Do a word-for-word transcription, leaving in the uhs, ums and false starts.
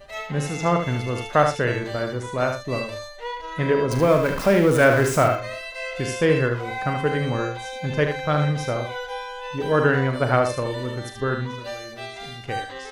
Missus Hawkins was prostrated by this last blow, and it was well that Clay was at her side, to stay her with comforting words, and take upon himself the ordering of the household with its burdens of labors and cares.